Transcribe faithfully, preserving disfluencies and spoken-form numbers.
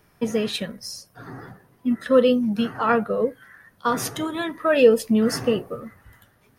organizations, including the Argo, a student-produced newspaper.